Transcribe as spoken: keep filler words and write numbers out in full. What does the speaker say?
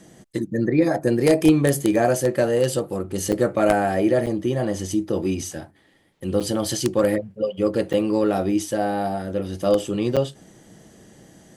Sí, Tendría, tendría que investigar acerca de eso porque sé que para ir a Argentina necesito visa. Entonces no sé si, por ejemplo, yo que tengo la visa de los Estados Unidos,